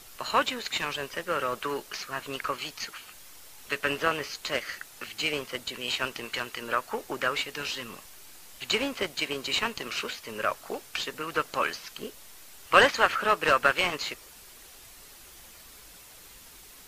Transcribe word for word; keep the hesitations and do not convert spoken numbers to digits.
Pochodził z książęcego rodu Sławnikowiców. Wypędzony z Czech w dziewięćset dziewięćdziesiątym piątym roku udał się do Rzymu. W dziewięćset dziewięćdziesiątym szóstym roku przybył do Polski. Bolesław Chrobry, obawiając się